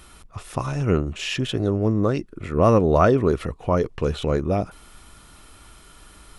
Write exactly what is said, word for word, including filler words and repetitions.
A fire and shooting in one night is rather lively for a quiet place like that.